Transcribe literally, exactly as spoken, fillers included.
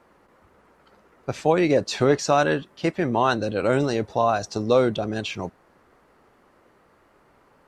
Before you get too excited, keep in mind that it only applies to low-dimensional